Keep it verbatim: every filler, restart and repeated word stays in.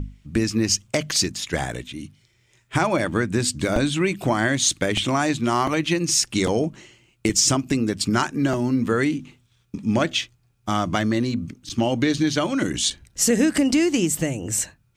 business exit strategy. However, this does require specialized knowledge and skill. It's something that's not known very much uh, by many small business owners. So who can do these things?